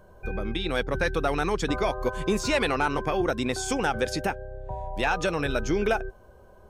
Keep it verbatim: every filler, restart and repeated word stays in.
Questo bambino è protetto da una noce di cocco. Insieme non hanno paura di nessuna avversità. Viaggiano nella giungla